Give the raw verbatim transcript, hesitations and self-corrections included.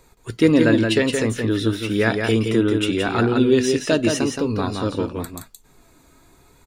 Ottiene la licenza in filosofia e in teologia all'Università di San Tommaso a Roma.